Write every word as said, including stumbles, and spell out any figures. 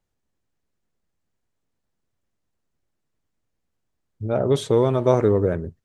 لا بص، هو انا ظهري وجعني،